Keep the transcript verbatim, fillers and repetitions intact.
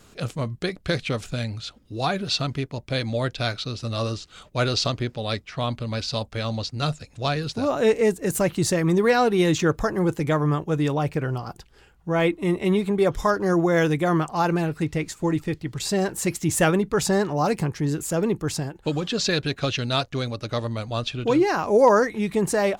And from a big picture of things, why do some people pay more taxes than others? Why do some people like Trump and myself pay almost nothing? Why is that? Well, it, it's like you say. I mean, the reality is you're a partner with the government whether you like it or not, right? And, and you can be a partner where the government automatically takes forty, fifty percent, sixty, seventy percent. A lot of countries it's seventy percent. But would you say it's because you're not doing what the government wants you to do? Well, yeah. Or you can say,